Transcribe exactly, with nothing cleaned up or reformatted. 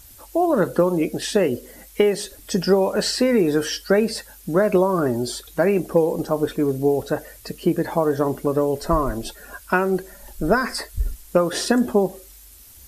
All that I've done, you can see, is to draw a series of straight red lines. Very important, obviously, with water to keep it horizontal at all times. And that, those simple